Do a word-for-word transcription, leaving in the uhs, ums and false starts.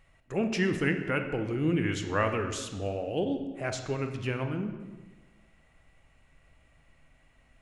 "Don't you think that balloon is rather small?" asked one of the gentlemen.